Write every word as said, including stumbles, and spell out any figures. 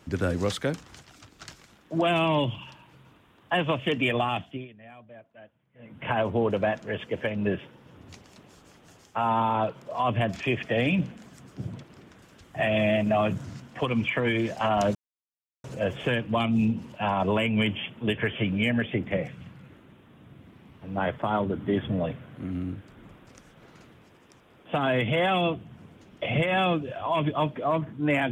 today, Roscoe? Well, as I said to you last year now about that cohort of at-risk offenders, uh, I've had fifteen, and I put them through uh, a certain one uh, language literacy numeracy test, and they failed it dismally. Mm. So how how I've, I've, I've now